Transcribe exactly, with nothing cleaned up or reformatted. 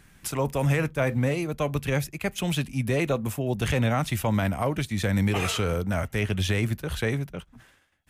Ze loopt al een hele tijd mee wat dat betreft. Ik heb soms het idee dat bijvoorbeeld de generatie van mijn ouders... die zijn inmiddels uh, nou, tegen de zeventig, zeventig...